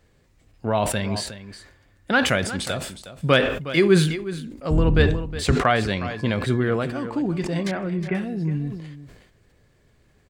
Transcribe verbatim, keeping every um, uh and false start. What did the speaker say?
raw things. Raw things. And I tried, and some, I tried stuff, some stuff, but, but it was it was a little bit, a little bit surprising, surprising, you know, because we were like, oh, cool, we get to hang out with these guys. And